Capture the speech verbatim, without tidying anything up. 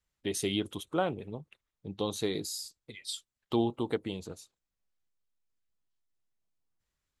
de seguir tus planes, ¿no? Entonces, eso. ¿Tú, tú qué piensas?